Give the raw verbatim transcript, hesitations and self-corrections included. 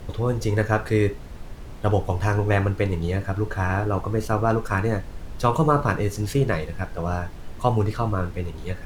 ขอโทษจริงๆนะครับคือระบบของทางโรงแรมมันเป็นอย่างนี้ครับลูกค้าเราก็ไม่ทราบว่าลูกค้าเนี่ยจองเข้ามาผ่านเอเจนซี่ไหนนะครับแต่ว่าข้อมูลที่เข้ามามันเป็นอย่างนี้ครับ